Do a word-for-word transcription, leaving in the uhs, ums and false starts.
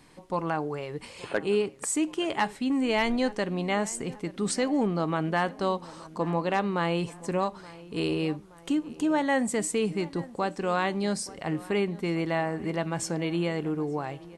por la web. Eh, sé que a fin de año terminás este, tu segundo mandato como gran maestro. Eh, ¿qué, ¿Qué balance hacés de tus cuatro años al frente de la, de la masonería del Uruguay?